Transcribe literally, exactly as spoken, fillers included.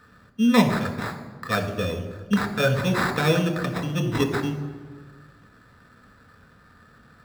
"Nonsense!" cried the dame. "He spends his stay in the country of a gipsy."